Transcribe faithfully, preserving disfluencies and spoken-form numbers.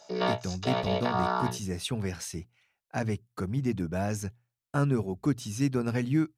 étant dépendant des cotisations versées, avec comme idée de base, un euro cotisé donnerait lieu